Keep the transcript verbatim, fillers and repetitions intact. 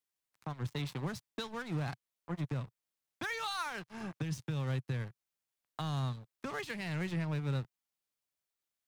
conversation. Where's Phil? Where are you at? Where'd you go? There you are! There's Phil right there. Um, Phil, raise your hand. Raise your hand. Wave it up.